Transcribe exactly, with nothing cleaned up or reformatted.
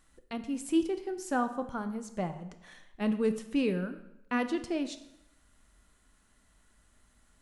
and he seated himself upon his bed, and with fear, agitation,